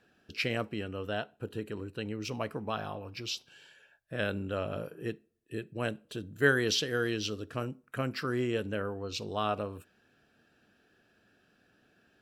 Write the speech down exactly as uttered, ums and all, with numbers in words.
the champion of that particular thing. He was a microbiologist, and uh, it it went to various areas of the con- country, and there was a lot of